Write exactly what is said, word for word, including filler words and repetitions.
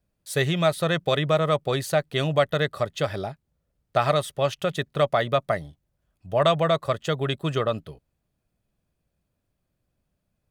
ସେହି ମାସରେ ପରିବାରର ପଇସା କେଉଁ ବାଟରେ ଖର୍ଚ୍ଚ ହେଲା, ତାହାର ସ୍ପଷ୍ଟ ଚିତ୍ର ପାଇବା ପାଇଁ ବଡ଼ ବଡ଼ ଖର୍ଚ୍ଚଗୁଡ଼ିକୁ ଯୋଡ଼ନ୍ତୁ ।